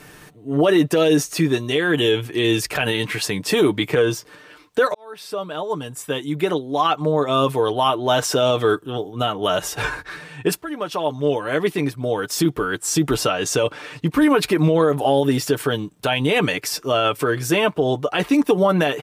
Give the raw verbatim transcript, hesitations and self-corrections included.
what it does to the narrative is kind of interesting too, because there are some elements that you get a lot more of or a lot less of, or well, not less. It's pretty much all more. Everything's more. It's super. It's supersized. So you pretty much get more of all these different dynamics. Uh, for example, I think the one that